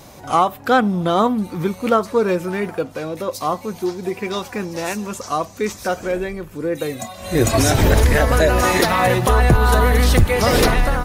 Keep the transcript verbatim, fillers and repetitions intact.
आपका नाम बिल्कुल आपको रेजोनेट करता है, मतलब आपको जो भी दिखेगा उसके नैन बस आप पे स्टक रह जाएंगे पूरे टाइम।